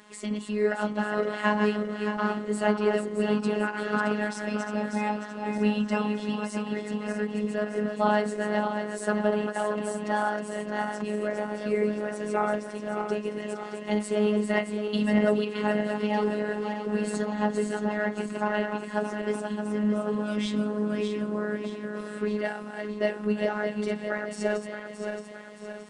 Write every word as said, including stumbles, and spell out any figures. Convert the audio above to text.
In here about having this idea that we do not hide our space program, we don't keep secrets and everything that implies that somebody else does, and that's you. We're not here, U S S R is taking a dig at this and saying that even though we've had a failure, we still have this American pride because of this emotional word freedom, that we are different. So